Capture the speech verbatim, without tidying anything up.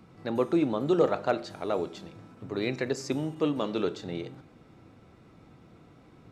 Number two, ఈ మందులో రకాలు చాలా వచ్చినాయి. ఇప్పుడు ఏంటంటే సింపుల్ మందులు వచ్చినాయి.